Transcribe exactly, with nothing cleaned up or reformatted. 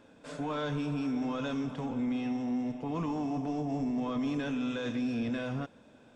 أفواههم ولم تؤمن قلوبهم ومن الذين